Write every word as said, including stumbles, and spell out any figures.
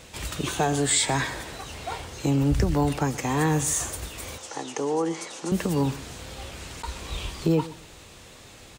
e faz o chá. É muito bom para gás, para dor, muito bom. E